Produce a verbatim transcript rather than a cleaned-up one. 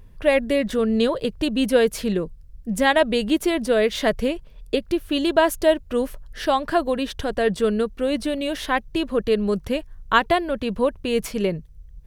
ডেমোক্র্যাটদের জন্যেও একটি বিজয় ছিল, যাঁরা বেগিচের জয়ের সাথে একটি ফিলিবাস্টার প্রুফ সংখ্যাগরিষ্ঠতার জন্য প্রয়োজনীয় ষাটটি ভোটের মধ্যে আটান্নটি ভোট পেয়েছিলেন।